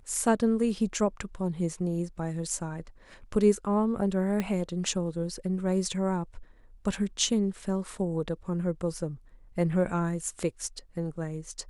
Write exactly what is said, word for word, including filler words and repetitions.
Suddenly he dropped upon his knees by her side, put his arm under her head and shoulders, and raised her up, but her chin fell forward upon her bosom, and her eyes fixed and glazed.